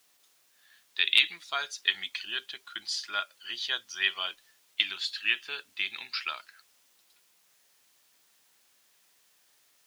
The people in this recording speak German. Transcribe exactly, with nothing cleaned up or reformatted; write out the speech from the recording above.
Der ebenfalls emigrierte Künstler Richard Sewald illustrierte den Umschlag.